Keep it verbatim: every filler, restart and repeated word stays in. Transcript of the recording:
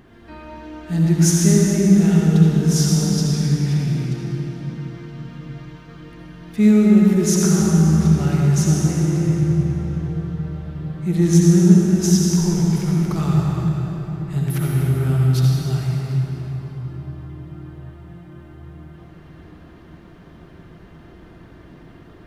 and extending down to the soles of your feet. Feel that this cosmic light is unending. It is limitless support from God and from the realms of light.